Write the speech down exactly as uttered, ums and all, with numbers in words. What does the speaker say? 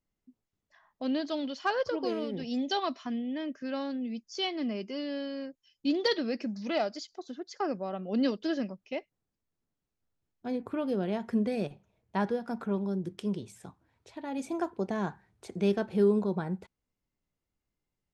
어느 정도 사회적으로도 그러게. 인정을 받는 그런 위치에 있는 애들인데도 왜 이렇게 무례하지 싶었어, 솔직하게 말하면. 언니 어떻게 생각해? 아니, 그러게 말이야. 근데 나도 약간 그런 건 느낀 게 있어. 차라리 생각보다 자- 내가 배운 거 많다.